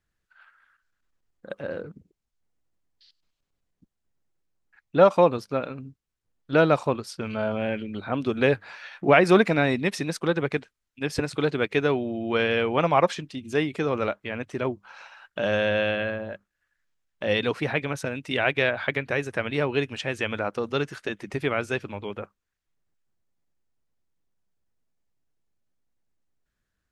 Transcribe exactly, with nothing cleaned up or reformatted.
آه، لا خالص، لا. لا لا خالص، ما ما الحمد لله. وعايز اقول لك انا نفسي الناس كلها تبقى كده. نفسي الناس كلها تبقى كده و... وانا ما اعرفش انت زي كده ولا لا. يعني انت لو آه... آه، لو في حاجه مثلا، انت حاجه حاجه انت عايزه تعمليها وغيرك مش عايز يعملها، هتقدري تخت... تتفقي معاه ازاي في الموضوع ده؟